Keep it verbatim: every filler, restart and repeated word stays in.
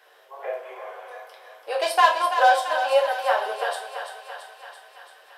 યોગેશભાઈ આપનો પ્રશ્ન ક્લિયર નથી આવ્યો. પ્રશ્ન